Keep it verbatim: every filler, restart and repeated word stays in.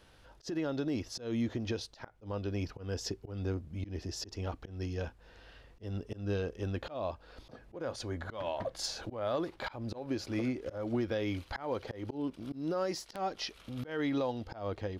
sitting underneath, so you can just tap them underneath when they're sit when the unit is sitting up in the uh, in in the in the car. What else have we got? Well, it comes obviously uh, with a power cable. Nice touch, very long power cable.